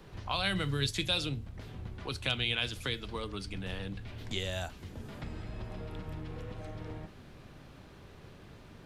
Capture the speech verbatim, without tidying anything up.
All I remember is two thousand was coming, and I was afraid the world was going to end. Yeah.